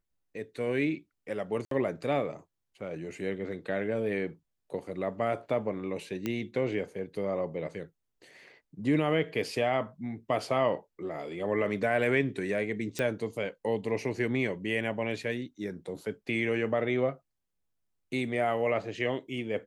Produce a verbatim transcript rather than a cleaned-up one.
estoy en la puerta con la entrada. O sea, yo soy el que se encarga de coger la pasta, poner los sellitos y hacer toda la operación. Y una vez que se ha pasado la, digamos, la mitad del evento y ya hay que pinchar, entonces otro socio mío viene a ponerse ahí y entonces tiro yo para arriba y me hago la sesión y después